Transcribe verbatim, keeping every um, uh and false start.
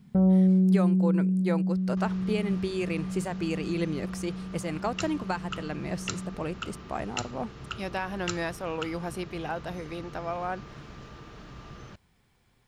jonkun, jonkun tota, pienen piirin sisäpiiri-ilmiöksi ja sen kautta niin kuin vähätellä myös sitä poliittista painoarvoa. Ja tämähän on myös ollut Juha Sipilältä hyvin tavallaan